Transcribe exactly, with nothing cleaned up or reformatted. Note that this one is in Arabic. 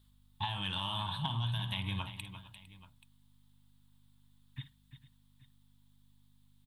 حاول اه عامة هتعجبك.